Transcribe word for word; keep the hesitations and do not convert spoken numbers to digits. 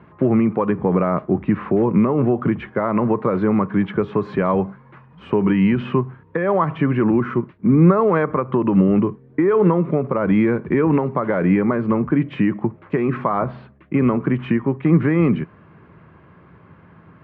Por mim podem cobrar o que for, não vou criticar, não vou trazer uma crítica social sobre isso. É um artigo de luxo, não é para todo mundo. Eu não compraria, eu não pagaria, mas não critico quem faz e não critico quem vende.